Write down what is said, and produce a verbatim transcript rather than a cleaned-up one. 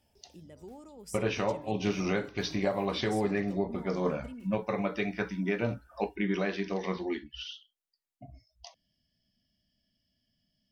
Per això, el Jesuset castigava la seua llengua pecadora, no permetent que tingueren el privilegi dels ratolins.